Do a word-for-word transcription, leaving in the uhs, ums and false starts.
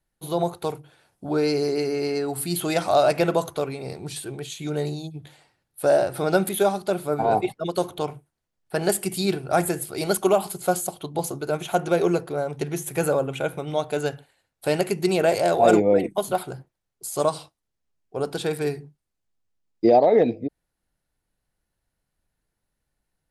منظم اكتر، و... وفي سياح اجانب اكتر، يعني مش مش يونانيين. ف... فما دام في سياح اكتر فبيبقى في اه. خدمات اكتر. فالناس كتير عايزه تتف... الناس كلها راح تتفسح وتتبسط بتاع، مفيش حد بقى يقول لك ما تلبسش كذا ولا مش عارف ممنوع كذا. فهناك الدنيا رايقه واروق، ايوه يعني ايوه. مصر احلى الصراحه. ولا انت شايف ايه؟ يا راجل